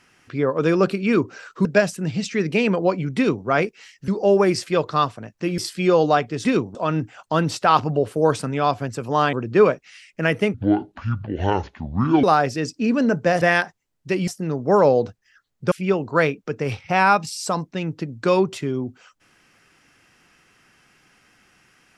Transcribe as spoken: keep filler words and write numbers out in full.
here, or they look at you, who's best in the history of the game at what you do, right? You always feel confident, that you feel like this dude, un, unstoppable force on the offensive line to do it. And I think what people have to realize is even the best that, that you see in the world, they feel great, but they have something to go to